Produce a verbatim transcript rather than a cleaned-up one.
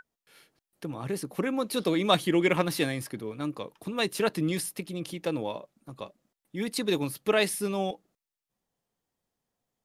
でもあれです、これもちょっと今広げる話じゃないんですけど、なんかこの前ちらっとニュース的に聞いたのは、なんか YouTube でこのスプライスの